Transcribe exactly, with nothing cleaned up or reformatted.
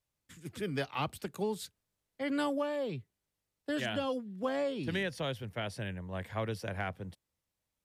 the obstacles. There's no way. There's yeah. no way. To me, it's always been fascinating. I'm like, how does that happen?